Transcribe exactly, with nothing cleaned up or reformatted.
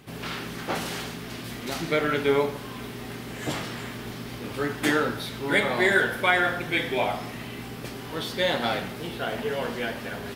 Nothing better to do than drink beer and screw Drink around. beer and fire up the big block. Where's Stan hiding? He's hiding. You don't want to be on camera.